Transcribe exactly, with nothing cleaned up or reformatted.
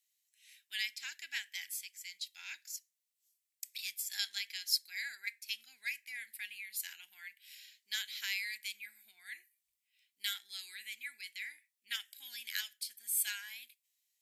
When I talk about that six inch box, it's uh, like a square or rectangle right there in front of your saddle horn, not higher than your horn, not lower than your wither, not pulling out to the side,